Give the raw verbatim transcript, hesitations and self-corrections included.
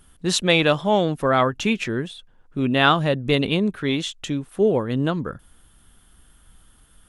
This made a home for our teachers, who now had been increased to four in number.